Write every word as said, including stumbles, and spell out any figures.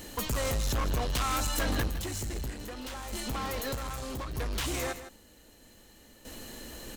Show no ass, tell them kiss it. Them like my long, but them care.